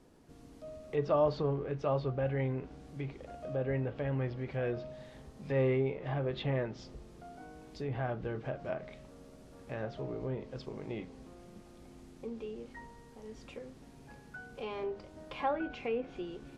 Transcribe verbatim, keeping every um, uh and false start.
it's also it's also bettering bettering the families because they have a chance to have their pet back, and that's what we, we that's what we need. Indeed, that is true. And Kelly Tracy